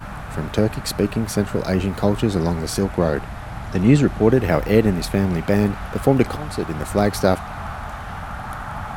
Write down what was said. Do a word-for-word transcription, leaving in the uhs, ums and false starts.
from Turkic-speaking Central Asian cultures along the Silk Road. The news reported how Ed and his family band performed a concert in the Flagstaff